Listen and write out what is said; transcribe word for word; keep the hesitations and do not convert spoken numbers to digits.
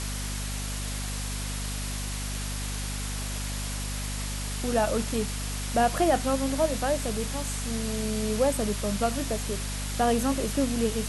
Oula, ok. Bah après, il y a plein d'endroits, mais pareil, ça dépend si... Ouais, ça dépend de plein de trucs, parce que, par exemple, est-ce que vous voulez rester